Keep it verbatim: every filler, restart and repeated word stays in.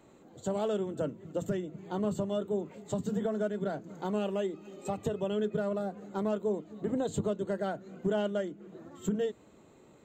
सवालहरू हुन्छन्, जस्तै आमा समूहहरूको सशक्तिकरण गर्ने कुरा, आमाहरूलाई साक्षर बनाउने कुरा होला, आमाहरूको विभिन्न सुख दुःखका कुराहरूलाई सुन्ने